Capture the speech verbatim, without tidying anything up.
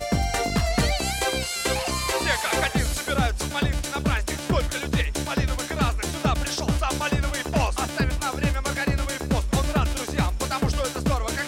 Все как один собираются в малинке на праздник. Сколько людей малиновых и разных. Сюда пришел сам малиновый пост. Оставит на время маргариновый пост. Он рад друзьям, потому что это здорово, когда